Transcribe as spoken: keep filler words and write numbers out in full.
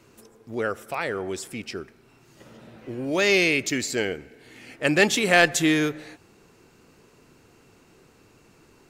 where fire was featured. Way too soon. And then she had to